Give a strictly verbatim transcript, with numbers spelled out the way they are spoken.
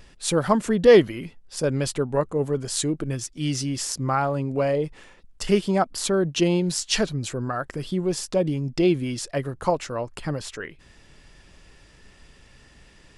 "Sir Humphrey Davy," said Mister Brooke over the soup in his easy, smiling way, taking up Sir James Chetham's remark that he was studying Davy's agricultural chemistry.